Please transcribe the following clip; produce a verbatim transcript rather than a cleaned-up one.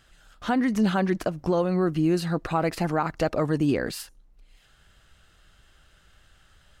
Hundreds and hundreds of glowing reviews her products have racked up over the years.